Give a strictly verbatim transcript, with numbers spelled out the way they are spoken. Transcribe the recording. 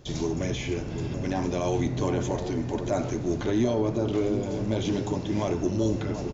Singurul meci veneam de la o victorie foarte importantă cu Craiova, dar mergem în continuare cu muncă.